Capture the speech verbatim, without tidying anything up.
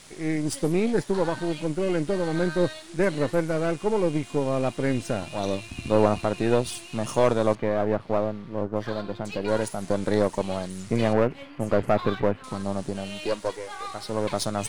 Istomin estuvo bajo control en todo momento de Rafael Nadal. ¿Cómo lo dijo a la prensa? Jugado dos buenos partidos, mejor de lo que había jugado en los dos eventos anteriores, tanto en Río como en Indian Wells. Nunca es fácil, pues, cuando uno tiene un tiempo que pasó lo que pasó en Australia.